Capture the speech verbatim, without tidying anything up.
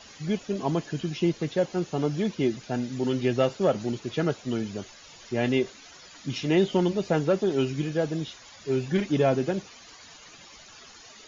Üzgünsün ama kötü bir şey seçersen sana diyor ki sen bunun cezası var. Bunu seçemezsin o yüzden. Yani işin en sonunda sen zaten özgür iraden özgür iradeden